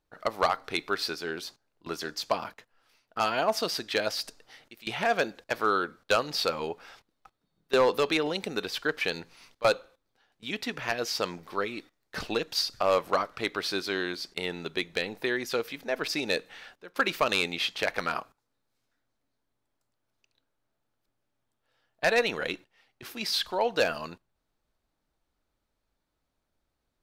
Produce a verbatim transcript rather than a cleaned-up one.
of Rock, Paper, Scissors, Lizard, Spock. Uh, I also suggest, if you haven't ever done so, there'll, there'll be a link in the description, but YouTube has some great clips of Rock, Paper, Scissors in The Big Bang Theory, so if you've never seen it, they're pretty funny and you should check them out. At any rate, if we scroll down